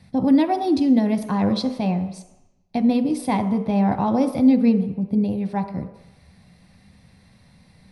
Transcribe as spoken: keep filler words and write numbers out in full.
But whenever they do notice Irish affairs, it may be said that they are always in agreement with the native record.